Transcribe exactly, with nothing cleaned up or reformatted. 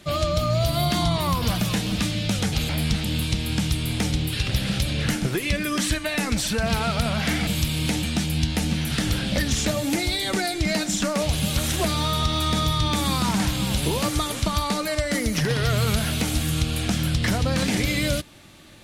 The elusive answer is so near and yet so far. Oh, my fallen angel, come and heal.